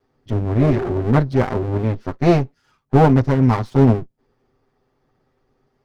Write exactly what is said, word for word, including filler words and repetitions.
الجمهورية أو المرجع أو الولي الفقيه هو مثلا معصوم